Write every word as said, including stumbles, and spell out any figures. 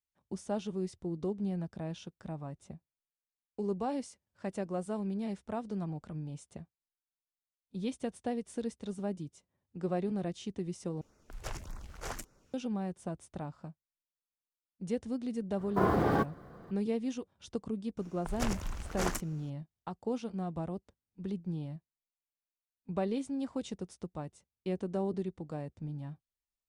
Усаживаюсь поудобнее на краешек кровати. Улыбаюсь, хотя глаза у меня и вправду на мокром месте. Есть отставить сырость разводить, говорю нарочито веселым. Сжимается от страха. Дед выглядит довольно бодро, но я вижу, что круги под глазами стали темнее, а кожа, наоборот, бледнее. Болезнь не хочет отступать, и это до одури пугает меня.